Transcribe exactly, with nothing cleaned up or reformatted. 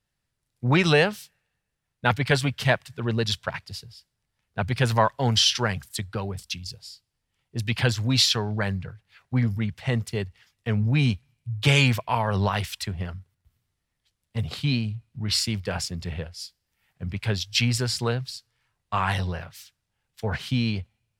We live not because we kept the religious practices, not because of our own strength to go with Jesus. It's because we surrendered, we repented, and we gave our life to him. And he received us into his. And because Jesus lives, I live, for he